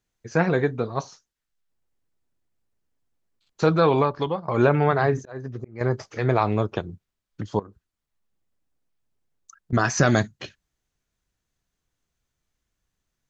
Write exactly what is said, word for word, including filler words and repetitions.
سهله جدا اصلا. تصدق والله اطلبها، اقول لها ماما انا عايز عايز البتنجانه تتعمل على النار كمان في الفرن مع سمك.